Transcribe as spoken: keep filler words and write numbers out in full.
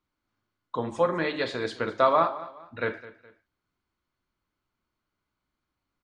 conforme ella se despertaba, repetía: